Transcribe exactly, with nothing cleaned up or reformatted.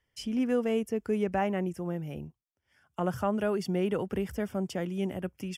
Chili wil weten, kun je bijna niet om hem heen. Alejandro is medeoprichter van Chilean Adoptees